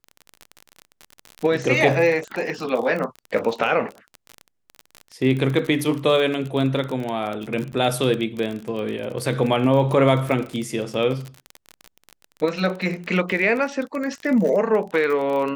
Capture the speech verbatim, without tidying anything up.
Y Pues sí, creo que este, eso es lo bueno, que apostaron. sí, creo que Pittsburgh todavía no encuentra como al reemplazo de Big Ben todavía. O sea, como al nuevo quarterback franquicia, ¿sabes? Pues lo que, que lo querían hacer con este morro, pero